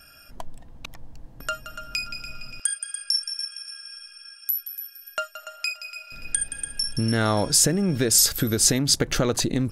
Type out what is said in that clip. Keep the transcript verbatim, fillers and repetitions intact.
Now, sending this through the same spectrality input